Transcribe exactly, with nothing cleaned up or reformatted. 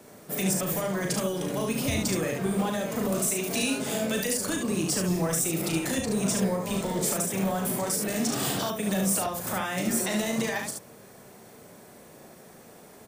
things before and we were told, well, we can't do it. We want to promote safety, but this could lead to more safety. It could lead to more people trusting law enforcement, helping them solve crimes, and then they're actually